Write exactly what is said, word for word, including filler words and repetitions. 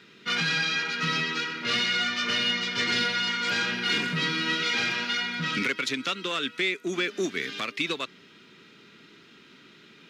Representando al P V V, Partido